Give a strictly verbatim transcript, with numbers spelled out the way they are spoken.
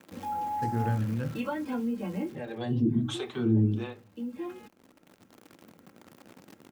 Yüksek öğrenimde. Yani bence yüksek öğrenimde